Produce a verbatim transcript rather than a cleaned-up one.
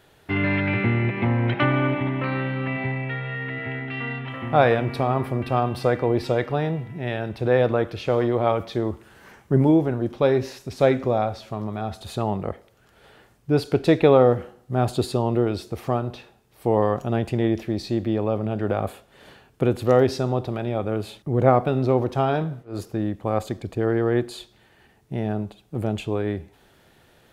Hi, I'm Tom from Tom Cycle Recycling, and today I'd like to show you how to remove and replace the sight glass from a master cylinder. This particular master cylinder is the front for a nineteen eighty-three C B eleven hundred F, but it's very similar to many others. What happens over time is the plastic deteriorates and eventually